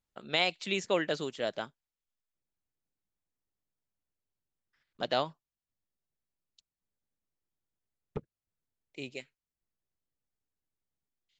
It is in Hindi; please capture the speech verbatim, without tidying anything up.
मैं एक्चुअली इसका उल्टा सोच रहा था। बताओ। ठीक है।